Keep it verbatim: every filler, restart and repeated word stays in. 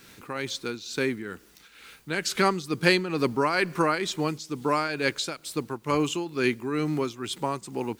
Christ as Savior. Next comes the payment of the bride price. Once the bride accepts the proposal, the groom was responsible to